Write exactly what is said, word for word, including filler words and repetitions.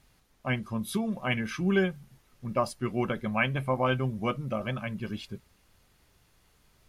Ein Konsum, eine Schule und das Büro der Gemeindeverwaltung wurden darin eingerichtet.